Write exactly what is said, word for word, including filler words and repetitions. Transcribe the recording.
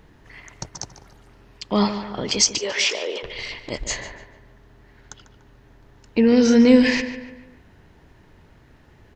Well, I'll just go show you it. It was a new